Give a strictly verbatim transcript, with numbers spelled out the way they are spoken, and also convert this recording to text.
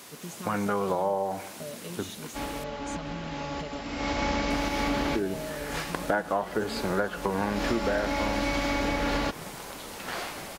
Quando l'ho back office and electrical room, two bathrooms.